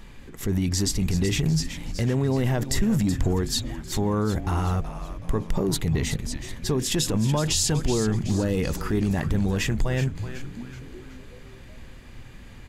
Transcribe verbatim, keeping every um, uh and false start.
for the existing conditions, and then we only have two viewports for uh, proposed conditions. So it's just a much simpler way of creating that demolition plan.